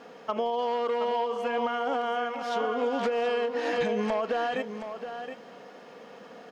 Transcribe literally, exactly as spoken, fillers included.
اما روز من شوبه مادر